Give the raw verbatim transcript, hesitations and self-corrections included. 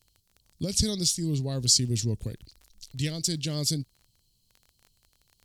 Let's hit on the Steelers wide receivers real quick. Deontay Johnson,